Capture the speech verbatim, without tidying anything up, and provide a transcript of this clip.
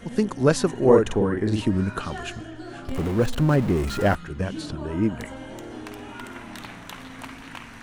Think less of oratory as a human accomplishment for the rest of my days after that Sunday evening.